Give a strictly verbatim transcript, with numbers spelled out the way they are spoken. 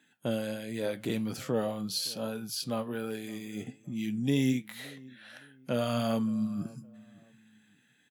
Uh, yeah, Game of Thrones. Uh, it's not really unique. Um,